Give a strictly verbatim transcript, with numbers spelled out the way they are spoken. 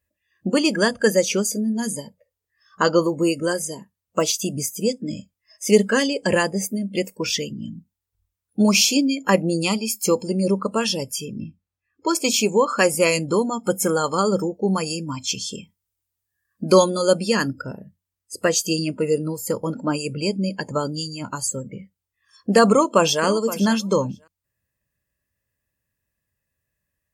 были гладко зачесаны назад, а голубые глаза, почти бесцветные, сверкали радостным предвкушением. Мужчины обменялись теплыми рукопожатиями, после чего хозяин дома поцеловал руку моей мачехи. «Домнула Бьянка», — с почтением повернулся он к моей бледной от волнения особе. «Добро пожаловать в наш дом».